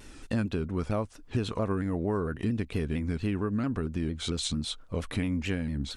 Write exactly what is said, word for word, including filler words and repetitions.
ended without his uttering a word indicating that he remembered the existence of King James.